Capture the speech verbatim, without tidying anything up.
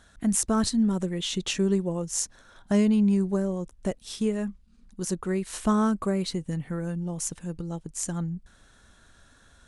And Spartan mother as she truly was, I only knew well that here was a grief far greater than her own loss of her beloved son.